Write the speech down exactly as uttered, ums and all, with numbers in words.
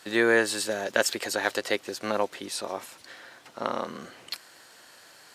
to do is, is that that's because I have to take this metal piece off. Um,